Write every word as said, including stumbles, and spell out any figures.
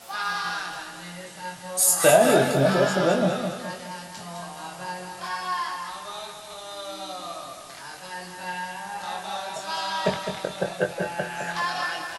Sério? Tu não gosta dela?